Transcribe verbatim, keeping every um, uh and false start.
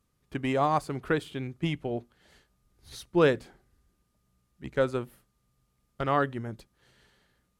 to be awesome Christian people split because of an argument.